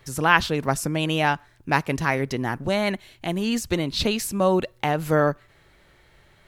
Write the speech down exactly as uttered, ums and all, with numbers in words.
His last show at WrestleMania, McIntyre did not win, and he's been in chase mode ever